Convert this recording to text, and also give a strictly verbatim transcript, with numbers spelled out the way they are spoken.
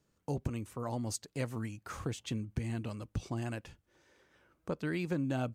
opening for almost every Christian band on the planet. But they're even uh,